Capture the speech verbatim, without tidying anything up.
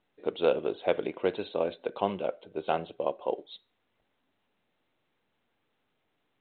observers heavily criticised the conduct of the Zanzibar polls.